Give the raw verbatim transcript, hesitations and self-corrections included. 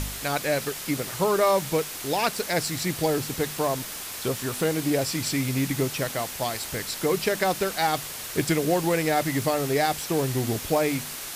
not ever even heard of, but lots of S E C players to pick from. So if you're a fan of the S E C, you need to go check out Prize Picks. Go check out their app. It's an award-winning app. You can find it on the App Store and Google Play.